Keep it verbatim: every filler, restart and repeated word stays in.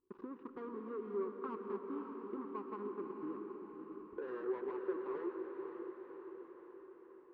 kee shaqaynayo iyo qaabkaasi inuu faahfaahin ka bixiyo waa mahadsan tahay